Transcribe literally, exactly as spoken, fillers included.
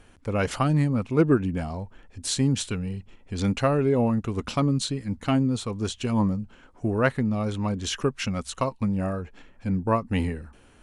That I find him at liberty now, it seems to me, is entirely owing to the clemency and kindness of this gentleman who recognized my description at Scotland Yard and brought me here.